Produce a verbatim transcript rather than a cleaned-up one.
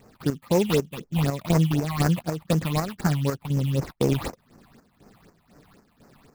through COVID, but, you know, and beyond. I spent a lot of time working in this space.